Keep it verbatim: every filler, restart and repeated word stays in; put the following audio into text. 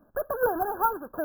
ก็ต้องลงมาในห้องสิเธอ